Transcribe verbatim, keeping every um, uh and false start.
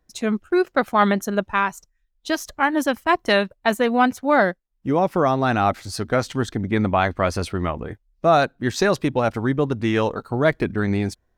to improve performance in the past just aren't as effective as they once were. You offer online options so customers can begin the buying process remotely, but your salespeople have to rebuild the deal or correct it during the inspection.